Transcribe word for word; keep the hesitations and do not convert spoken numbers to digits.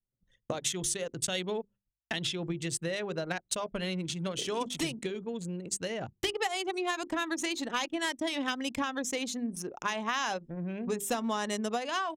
Like she'll sit at the table and she'll be just there with a laptop and anything she's not sure, she think, just Googles and it's there. Think about anytime you have a conversation. I cannot tell you how many conversations I have mm-hmm. with someone and they're like, oh,